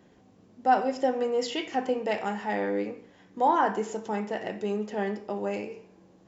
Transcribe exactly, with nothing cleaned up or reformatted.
but with the ministry cutting back on hiring more are disappointed at being turned away